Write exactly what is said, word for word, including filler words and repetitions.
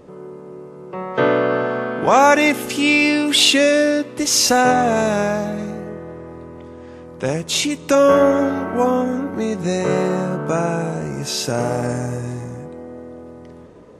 What if you should decide that you don't want me there by your side?